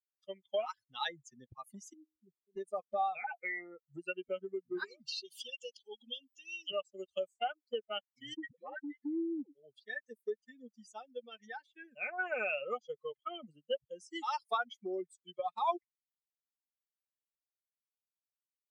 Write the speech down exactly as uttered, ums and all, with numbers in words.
trente-trois. Ah, nein, ce n'est pas facile. Ce n'est pas pas. Ah, euh, vous avez perdu votre bonus. Ah, je viens d'être augmenté. Alors, c'est votre femme qui est partie. Pas du tout. On vient de fêter nos tisane de mariage. Ah, alors je comprends, vous êtes dépressif. Ach, Van Schmolz, überhaupt